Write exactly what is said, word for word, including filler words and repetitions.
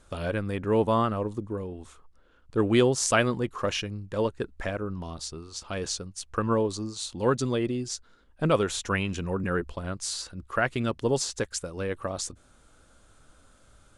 sighed, and they drove on out of the grove, their wheels silently crushing delicate patterned mosses, hyacinths, primroses, lords and ladies, and other strange and ordinary plants, and cracking up little sticks that lay across the